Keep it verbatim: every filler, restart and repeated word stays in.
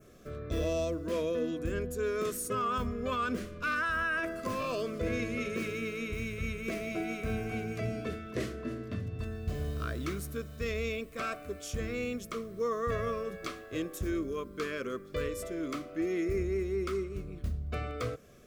Or rolled into someone I call me. I used to think I could change the world into a better place to be.